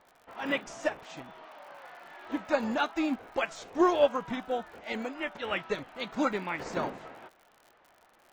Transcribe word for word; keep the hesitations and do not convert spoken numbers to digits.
an exception. You've done nothing but screw over people and manipulate them, including myself.